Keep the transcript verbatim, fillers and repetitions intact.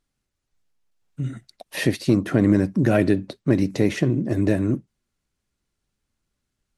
fifteen, twenty minute guided meditation, and then